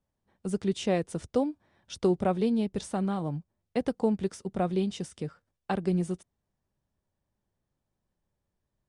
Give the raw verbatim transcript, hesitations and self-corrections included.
заключается в том, что управление персоналом – это комплекс управленческих, организационных,